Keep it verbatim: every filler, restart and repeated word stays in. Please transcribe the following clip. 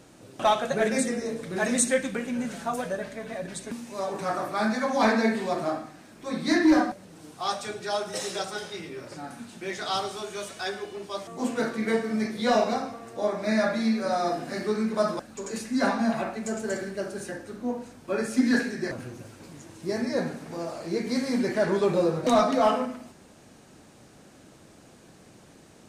administrative building में लिखा हुआ डायरेक्टरेट है एडमिनिस्ट्रेटिव उठाकर प्लान देगा वो हाईलाइट हुआ था तो ये भी आप आज जल्द ही गसन की बेश आरजो जो उस एक्टिवेट ने किया होगा और मैं अभी एक दो दिन के बाद तो इसलिए हमें हॉर्टिकल्चर एग्रीकल्चर सेक्टर को बड़े सीरियसली देखना यानी ये नहीं लिखा रूरल डेवलपमेंट तो अभी ऑर्डर